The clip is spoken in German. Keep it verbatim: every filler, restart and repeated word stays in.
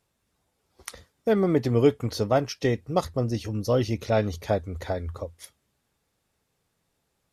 Wenn man mit dem Rücken zur Wand steht, macht man sich um solche Kleinigkeiten keinen Kopf.